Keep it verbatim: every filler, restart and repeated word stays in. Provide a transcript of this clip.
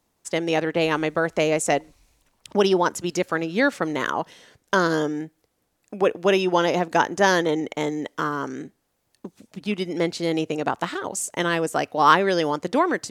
him the other day on my birthday. I said, what do you want to be different a year from now? Um, what what do you want to have gotten done? And, and um, you didn't mention anything about the house. And I was like, well, I really want the dormer to,